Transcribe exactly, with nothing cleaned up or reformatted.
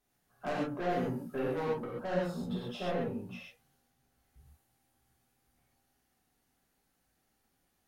and then they want the person to change.